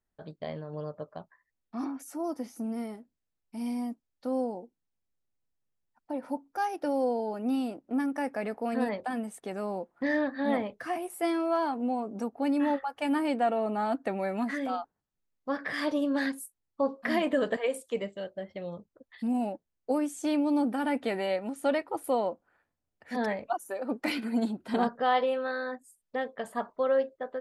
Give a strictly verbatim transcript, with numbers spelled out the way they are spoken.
みたいなものとか。あ、そうですね。えーっと、やっぱり北海道に何回か旅行に行はい。ったんですけど、あー、あの、はい。海鮮はもうどこにも負けないだろうなって思いましはい。た。わかります。北うん。海道大好きです、私も。もう美味しいものだらけで、もうそれこそ太はい。ります、北海道に行ったら。わかります。なんか札幌行った